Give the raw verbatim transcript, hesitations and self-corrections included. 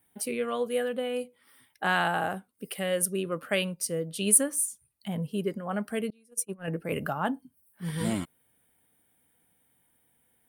two-year-old the other day uh, because we were praying to Jesus, and he didn't want to pray to Jesus. He wanted to pray to God. Mm-hmm.